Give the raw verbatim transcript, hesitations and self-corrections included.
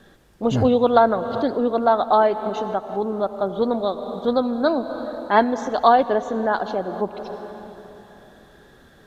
Muş Uyg'urlarning, bütün Uyg'urlarga oid shundaq bo'linayotgan zulmga, zulmning hammasiga oid rasmlar o'sha yerda bo'lib ketdi.